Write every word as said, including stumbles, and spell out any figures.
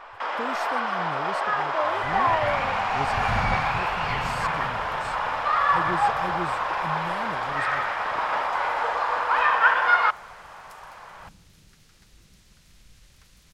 First thing I noticed about you was how your skin was. I was, I was enamored. I was like,